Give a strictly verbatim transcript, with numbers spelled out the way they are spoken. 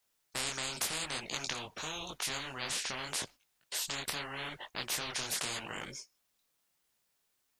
They maintain an indoor pool, gym, restaurant, snooker room, and children's game room.